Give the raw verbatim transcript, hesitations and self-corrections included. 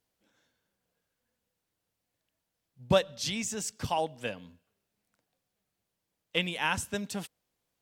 But Jesus called them, and he asked them to